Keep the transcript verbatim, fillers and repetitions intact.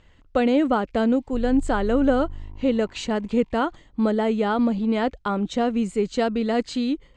पण वातानुकूलन चालवलं हे लक्षात घेता मला या महिन्यात आमच्या विजेच्या बिलाची